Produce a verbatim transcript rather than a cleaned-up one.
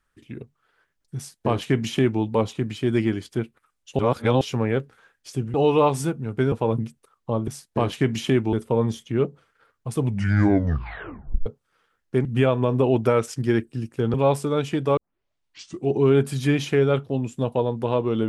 bekliyor. Evet. Başka bir şey bul, başka bir şey de geliştir. Sonra yan hoşuma gel. İşte bir- o rahatsız etmiyor. Beni falan git. Hallet. Evet. Başka bir şey bul et falan istiyor. Aslında bu dünya beni bir yandan da o dersin gerekliliklerini rahatsız eden şey daha işte o öğreteceği şeyler konusunda falan daha böyle